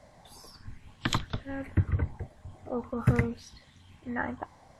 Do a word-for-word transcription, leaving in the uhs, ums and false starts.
Localhost nine thousand.